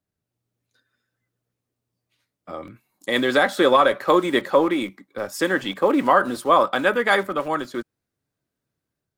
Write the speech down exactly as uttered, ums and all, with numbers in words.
Um, and there's actually a lot of Cody to Cody uh, synergy. Cody Martin as well, another guy for the Hornets who